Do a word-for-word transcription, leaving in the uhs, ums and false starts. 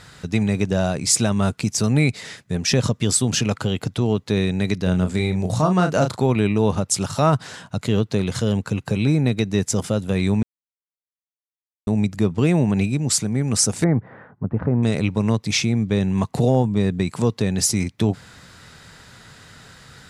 ילדים נגד האסלאם הקיצוני, בהמשך הפרסום של הקריקטורות נגד הנביא מוחמד, עד כה ללא הצלחה. הקריאות לחרם כלכלי נגד צרפת והאיומים ומתגברים, ומנהיגים מוסלמים נוספים מתיחים עלבונות אישיים בין מקרו בעקבות נשיא טורקיה